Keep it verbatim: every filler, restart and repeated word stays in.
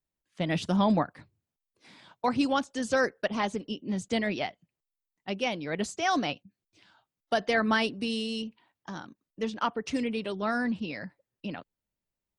finish the homework. Or he wants dessert but hasn't eaten his dinner yet. Again, you're at a stalemate. But there might be um, there's an opportunity to learn here. You know,